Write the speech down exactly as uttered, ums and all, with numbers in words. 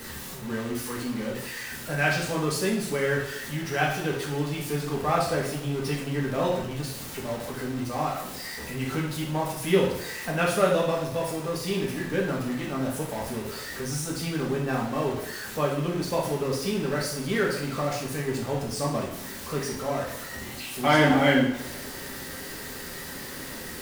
really freaking good. And that's just one of those things where you drafted a two oh Z physical prospect thinking it would take him a year to develop, and he just developed quicker than you thought. And you couldn't keep him off the field. And that's what I love about this Buffalo Bills team. If you're good enough, you're getting on that football field. Because this is a team in a win-now mode. But you look at this Buffalo Bills team, the rest of the year, it's going to be crossing your fingers and hoping somebody clicks a guard. I am, I am